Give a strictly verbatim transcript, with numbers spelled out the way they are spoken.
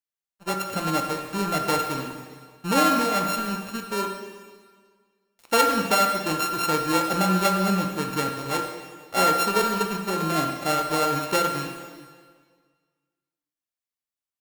what's coming up, who my destiny. More and more I'm seeing people fighting back against this idea among young women, for example, right? All right, so what are you looking for in a man? Uh, well, he's got to be